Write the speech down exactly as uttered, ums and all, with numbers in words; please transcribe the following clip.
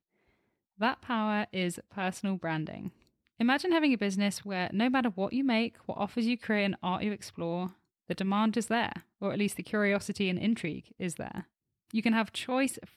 That power is personal branding. Imagine having a business where no matter what you make, what offers you create and art you explore, the demand is there, or at least the curiosity and intrigue is there. You can have choice